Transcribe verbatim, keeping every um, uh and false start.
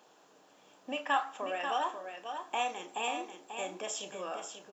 Make Up Forever, N and N and Desigual.